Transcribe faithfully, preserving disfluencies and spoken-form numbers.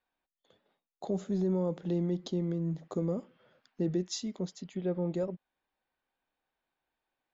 Confusément appelés Meke Menkoma, les Bechtchi constituent l'avant-garde.